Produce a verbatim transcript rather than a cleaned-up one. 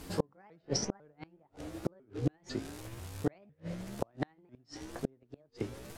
For gracious, slow to anger, blue, mercy, red, by no means clear the guilty.